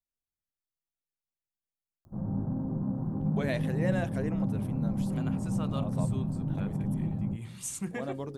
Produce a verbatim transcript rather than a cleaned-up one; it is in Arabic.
يعني خلينا خلينا معترفين ان انا مش انا حاسسها دارك اصعب سولز من بتاعت حاجات كتير. الاندي جيمز. وانا برضه